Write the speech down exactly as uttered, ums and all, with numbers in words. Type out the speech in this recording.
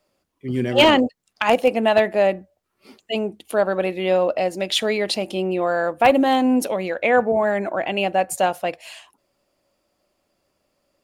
You never and know. I think another good thing for everybody to do is make sure you're taking your vitamins or your Airborne or any of that stuff. Like